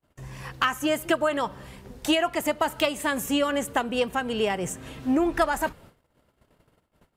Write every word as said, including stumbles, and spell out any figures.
Así es que, bueno, quiero que sepas que hay sanciones también familiares. Nunca vas a